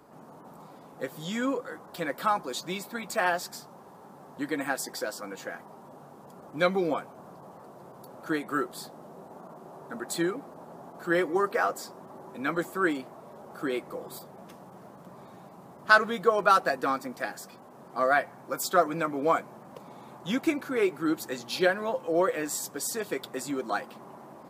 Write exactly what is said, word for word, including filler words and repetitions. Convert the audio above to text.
If you can accomplish these three tasks, you're going to have success on the track. Number one, create groups. Number two, create workouts. And number three, create goals. How do we go about that daunting task? All right, let's start with number one. You can create groups as general or as specific as you would like.